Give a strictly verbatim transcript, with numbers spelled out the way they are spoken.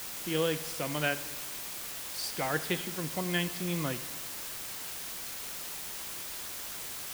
feel like some of that scar tissue from twenty nineteen, like,